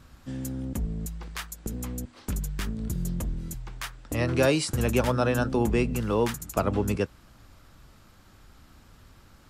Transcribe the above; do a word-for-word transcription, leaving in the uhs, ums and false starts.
Ayan guys, nilagyan ko na rin ng tubig yung loob para bumigat.